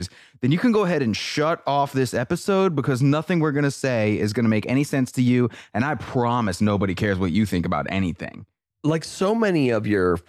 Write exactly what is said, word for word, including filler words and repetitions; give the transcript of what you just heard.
then you can go ahead and shut off this episode because nothing we're going to say is going to make any sense to you. And I promise nobody cares what you think about anything. Like so many of your